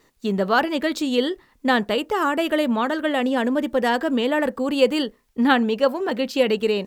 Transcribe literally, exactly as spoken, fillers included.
இந்த வார நிகழ்ச்சியில் நான் தைத்த ஆடைகளை மாடல்கள் அணிய அனுமதிப்பதாக மேலாளர் கூறியதில் நான் மிகவும் மகிழ்ச்சியடைகிறேன்.